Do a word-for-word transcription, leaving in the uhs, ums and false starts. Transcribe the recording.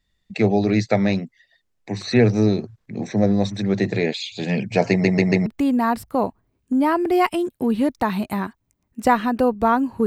que eu valorizo também por ser de, o filme é de mil novecentos e noventa e três, ou seja, já tem bem, bem, bem. T nurse को ᱧᱟᱢ ᱨᱮᱭᱟᱜ ᱤᱧ ᱩᱭᱦᱟᱹᱨ ᱛᱟᱦᱮᱸᱜᱼᱟ, ᱡᱟᱦᱟᱸ ᱫᱚ ᱵᱟᱝ ᱦᱩᱭ